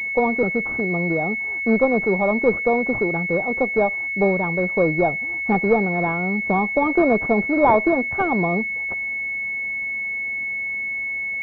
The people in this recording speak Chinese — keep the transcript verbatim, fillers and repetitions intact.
赶紧去试问量，毋过呢，住户拢就是讲，就是有人伫恶作剧，无人要回应。兄弟啊，两个人怎赶紧的冲去楼顶敲门。